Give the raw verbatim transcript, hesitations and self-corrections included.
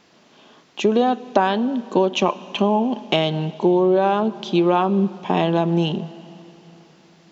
Julia Tan, Goh Chok Tong, and Gaurav Kripalani.